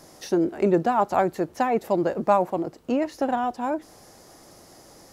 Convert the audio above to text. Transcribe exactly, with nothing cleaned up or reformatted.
Inderdaad uit de tijd van de bouw van het eerste raadhuis.